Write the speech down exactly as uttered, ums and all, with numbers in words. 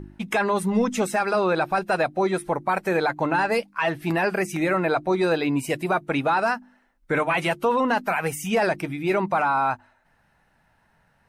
Mexicanos, mucho se ha hablado de la falta de apoyos por parte de la CONADE. Al final recibieron el apoyo de la iniciativa privada, pero vaya, toda una travesía la que vivieron para